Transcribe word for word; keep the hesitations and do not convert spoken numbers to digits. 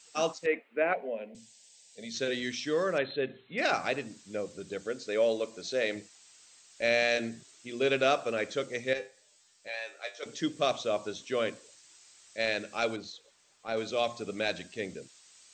I'll take that one. And he said, are you sure? And I said, yeah, I didn't know the difference. They all look the same. And he lit it up and I took a hit and I took two puffs off this joint and I was, I was off to the Magic Kingdom.